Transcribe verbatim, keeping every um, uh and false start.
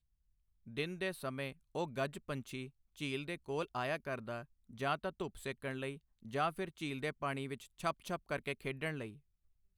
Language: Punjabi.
ਦਿਨ ਦੇ ਸਮੇਂ ਉਹ ਗੱਜ-ਪੰਛੀ ਝੀਲ ਦੇ ਕੋਲ ਆਇਆ ਕਰਦਾ, ਜਾਂ ਤਾਂ ਧੁੱਪ ਸੇਕਣ ਲਈ ਜਾਂ ਫਿਰ ਝੀਲ ਦੇ ਪਾਣੀ ਵਿੱਚ ਛੱਪ-ਛੱਪ ਕਰਕੇ ਖੇਡਣ ਲਈ.